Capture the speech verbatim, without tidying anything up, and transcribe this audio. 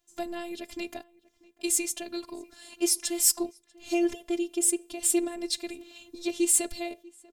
बनाए रखने का। इसी स्ट्रगल को, इस स्ट्रेस को हेल्दी तरीके से कैसे मैनेज करें, यही सब है